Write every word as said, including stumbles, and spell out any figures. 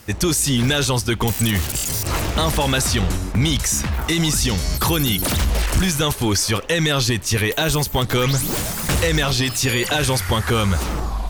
C'est aussi une agence de contenu. Information, mix, émissions, chroniques. Plus d'infos sur m r g tiret agence point com. m r g tiret agence point com.